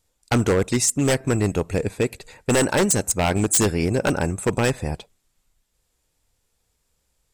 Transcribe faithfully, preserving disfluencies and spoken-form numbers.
Am deutlichsten merkt man den Dopplereffekt, wenn ein Einsatzwagen mit Sirene an einem vorbeifährt.